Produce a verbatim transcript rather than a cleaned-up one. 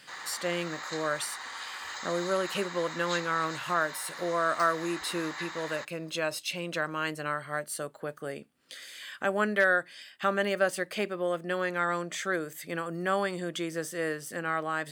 staying the course? Are we really capable of knowing our own hearts, or are we too people that can just change our minds and our hearts so quickly? I wonder how many of us are capable of knowing our own truth, you know, knowing who Jesus is in our lives,